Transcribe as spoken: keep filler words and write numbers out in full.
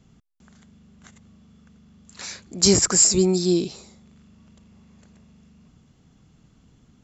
диско свиньи